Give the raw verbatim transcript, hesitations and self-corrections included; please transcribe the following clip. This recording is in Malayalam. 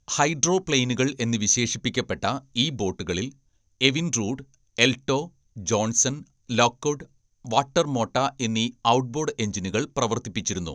ഹൈഡ്രോപ്ലെയിനുകൾ എന്ന് വിശേഷിപ്പിക്കപ്പെട്ട ഈ ബോട്ടുകളിൽ എവിൻറൂഡ്, എൽട്ടോ, ജോൺസൺ, ലോക്വുഡ്, വാട്ടർമോട്ട എന്നീ ഔട്ട്ബോർഡ് എഞ്ചിനുകൾ പ്രവർത്തിപ്പിച്ചിരുന്നു.